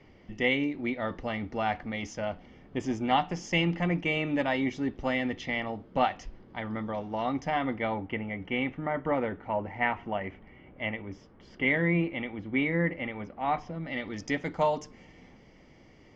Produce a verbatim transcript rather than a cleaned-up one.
Today we are playing Black Mesa. This is not the same kind of game that I usually play on the channel, but I remember a long time ago getting a game from my brother called Half-Life, and it was scary, and it was weird, and it was awesome, and it was difficult.